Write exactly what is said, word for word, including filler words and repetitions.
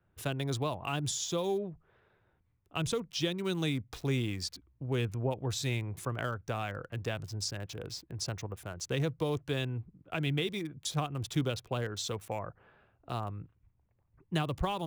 defending as well. I'm so I'm so genuinely pleased with what we're seeing from Eric Dyer and Davinson Sanchez in central defense. They have both been, I mean, maybe Tottenham's two best players so far. Um, now, the problem